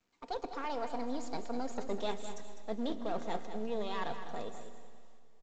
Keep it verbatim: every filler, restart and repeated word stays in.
I think the party was an amusement for most of the guests, but Meatloaf felt really out of place.